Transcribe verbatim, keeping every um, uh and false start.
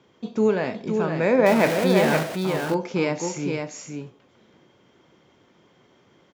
too leh. If I'm very very happy ah, I'll go K F C